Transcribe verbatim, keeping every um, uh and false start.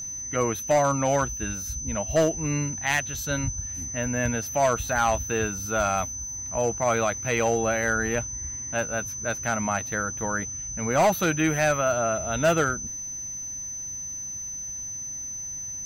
go as far north as, you know, Holton, Atchison, and then as far south as, uh, oh, probably like Paola area. That, that's that's kind of my territory. And we also do have a, another